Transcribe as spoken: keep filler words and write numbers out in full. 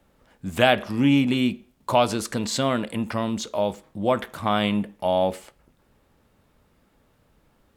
that really causes concern in terms of what kind of